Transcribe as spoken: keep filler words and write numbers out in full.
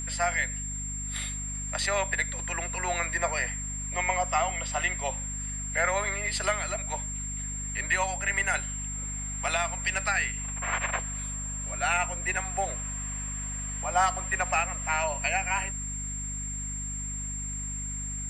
sa akin. Kasi oh, pinagtutulong-tulungan din ako eh ng mga taong nasaling ko. Pero yung isa lang alam ko, hindi ako kriminal. Wala akong pinatay. Wala akong dinambong. Wala akong tinapangang tao. Kaya kahit